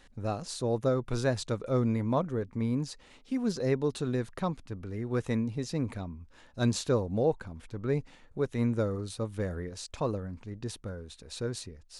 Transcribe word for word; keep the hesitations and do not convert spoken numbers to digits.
Thus, although possessed of only moderate means, he was able to live comfortably within his income, and still more comfortably within those of various tolerantly disposed associates.